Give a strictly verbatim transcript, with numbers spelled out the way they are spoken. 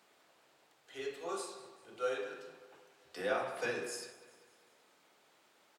Petrus bedeutet der Fels.